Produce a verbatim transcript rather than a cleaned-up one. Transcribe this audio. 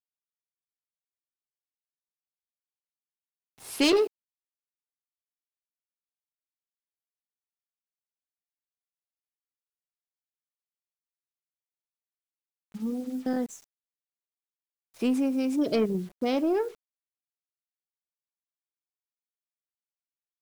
Sí, mundos. Sí, sí, sí, sí, ¿en serio?